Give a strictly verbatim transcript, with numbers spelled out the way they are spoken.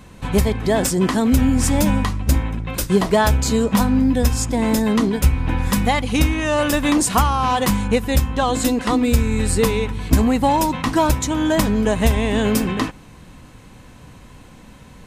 If it doesn't come easy, you've got to understand that here living's hard if it doesn't come easy, and we've all got to lend a hand.